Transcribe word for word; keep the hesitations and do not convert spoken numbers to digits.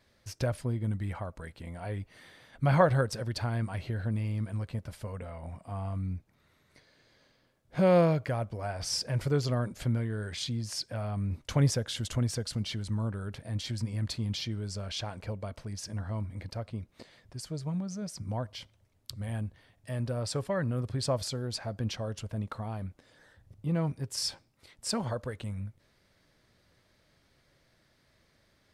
It's definitely going to be heartbreaking. I, my heart hurts every time I hear her name and looking at the photo. Um, oh, God bless. And for those that aren't familiar, she's um, twenty-six. She was twenty-six when she was murdered, and she was an E M T, and she was uh, shot and killed by police in her home in Kentucky. This was, when was this? March, man. And uh, so far, none of the police officers have been charged with any crime. You know, it's, it's so heartbreaking.